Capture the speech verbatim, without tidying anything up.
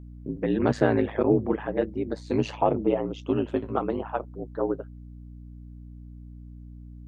بال- مثلا الحروب والحاجات دي، بس مش حرب يعني، مش طول الفيلم عمالين يحاربوا والجو ده.